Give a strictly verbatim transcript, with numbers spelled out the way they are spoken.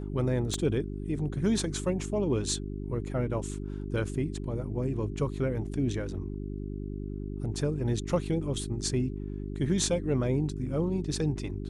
when they understood it, even Cahusac's French followers were carried off their feet by that wave of jocular enthusiasm, until in his truculent obstinacy Cahusac remained the only dissentient